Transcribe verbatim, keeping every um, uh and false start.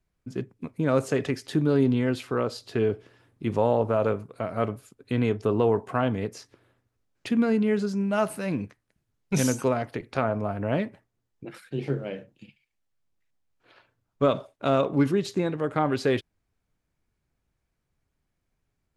It, you know, let's say it takes two million years for us to evolve out of uh, out of any of the lower primates. Two million years is nothing in a galactic timeline, right? You're right. Well, uh, we've reached the end of our conversation.